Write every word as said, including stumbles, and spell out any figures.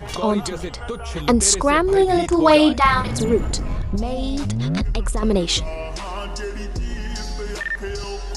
onto it, and scrambling a little way down its root, made an examination.